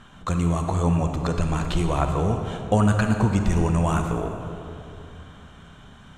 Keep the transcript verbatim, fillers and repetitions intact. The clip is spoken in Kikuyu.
Kani wa kũheo motungata ma kĩwatho ona kana kũgitĩrwo nĩ watho.